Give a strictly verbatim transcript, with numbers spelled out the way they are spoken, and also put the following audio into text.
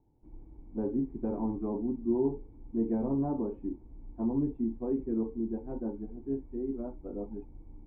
وزیر که در آنجا بود گفت نگران نباشید، تمام چیزهایی که رخ می‌دهد در جهت خیر و صلاح شما.